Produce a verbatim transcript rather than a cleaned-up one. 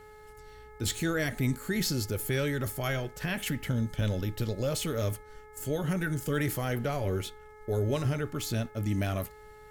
The Secure Act increases the failure to file tax return penalty to the lesser of four hundred thirty-five dollars or one hundred percent of the amount of